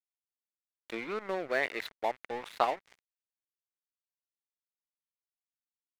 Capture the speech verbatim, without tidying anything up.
Do you know where is Whampoa South?